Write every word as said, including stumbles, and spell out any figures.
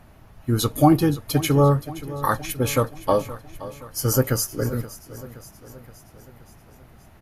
He was appointed titular Archbishop of Cyzicus later.